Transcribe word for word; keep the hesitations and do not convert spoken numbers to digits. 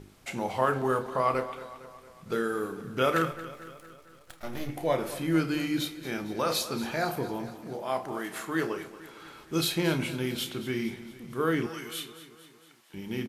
hardware product. They're better. I need quite a few of these, and less than half of them will operate freely. This hinge needs to be very loose. You need